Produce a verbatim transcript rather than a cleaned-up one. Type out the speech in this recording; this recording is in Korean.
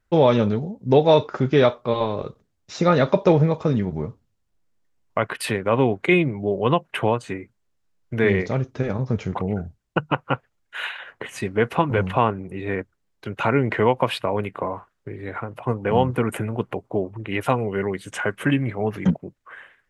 또 많이 안 들고? 너가 그게 약간 시간이 아깝다고 생각하는 이유가 뭐야? 아, 그치. 나도 게임 뭐 워낙 좋아하지. 그지, 근데, 짜릿해. 항상 즐거워. 그치. 매판 어, 매판 이제 좀 다른 결과값이 나오니까 이제 한, 한 내 음, 마음대로 되는 것도 없고, 이게 예상 외로 이제 잘 풀리는 경우도 있고.